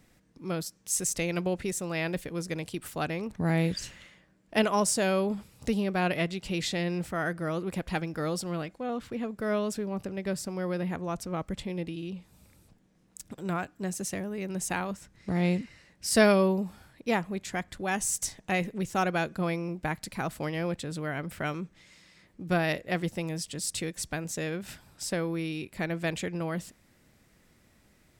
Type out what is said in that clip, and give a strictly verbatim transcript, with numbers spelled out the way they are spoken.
most sustainable piece of land if it was going to keep flooding. Right. And also thinking about education for our girls. We kept having girls, and we're like, well, if we have girls, we want them to go somewhere where they have lots of opportunity, not necessarily in the South. Right. So, yeah, we trekked west. I we thought about going back to California, which is where I'm from, but everything is just too expensive. So we kind of ventured north